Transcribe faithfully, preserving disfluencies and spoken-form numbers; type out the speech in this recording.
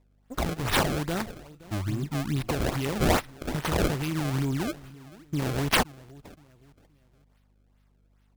חמודה, מתרגיע, אחר כך קוראים לולו, מערוץ